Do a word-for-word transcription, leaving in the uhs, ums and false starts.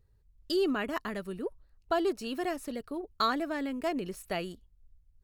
ఈ మడ అడవులు పలు జీవరాశులకు ఆలవాలంగా నిలుస్తాయి.